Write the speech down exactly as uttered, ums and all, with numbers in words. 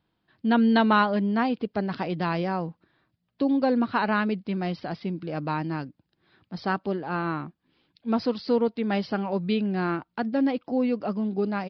Namnamaen na iti panakaidayaw. Tunggal makaaramid ti maysa a simple abanag. Masapol a ah, masursurot ti maysa nga ubing nga adda na ikuyog agungguna